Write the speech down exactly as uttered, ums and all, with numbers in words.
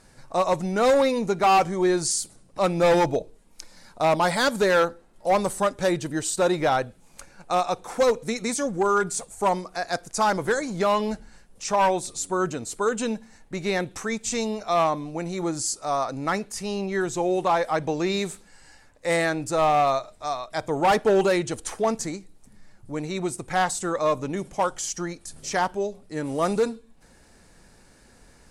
uh, of knowing the God who is unknowable. Um, I have there on the front page of your study guide uh, a quote. These are words from, at the time, a very young Charles Spurgeon. Spurgeon began preaching um, when he was uh, nineteen years old, I, I believe, and uh, uh, at the ripe old age of twenty, when he was the pastor of the New Park Street Chapel in London.